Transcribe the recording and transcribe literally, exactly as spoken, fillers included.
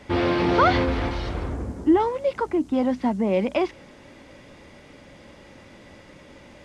¿Ah? Lo único que quiero saber es